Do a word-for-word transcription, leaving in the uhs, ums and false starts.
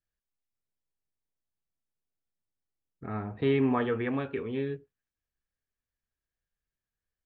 À, thì mọi giáo viên mà kiểu như